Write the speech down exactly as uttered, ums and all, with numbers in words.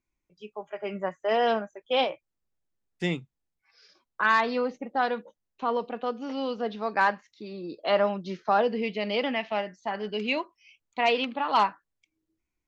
de confraternização, não sei o quê. Sim. Aí o escritório falou para todos os advogados que eram de fora do Rio de Janeiro, né, fora do estado do Rio, para irem para lá.